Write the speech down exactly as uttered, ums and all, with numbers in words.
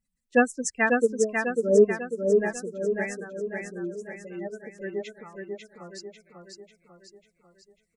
Just as Captain British British